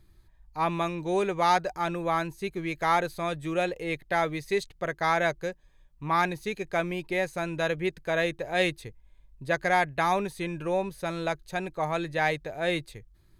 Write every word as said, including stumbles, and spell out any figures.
आ मंगोलवाद आनुवंशिक विकार सँ जुड़ल एकटा विशिष्ट प्रकारक मानसिक कमीकेँ संदर्भित करैत अछि जकरा डाउन सिंड्रोम संलक्षण कहल जाइत अछि।